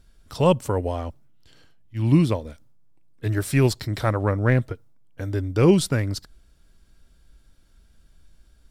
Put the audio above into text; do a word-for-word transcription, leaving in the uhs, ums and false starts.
club for a while, you lose all that. And your feels can kind of run rampant. And then those things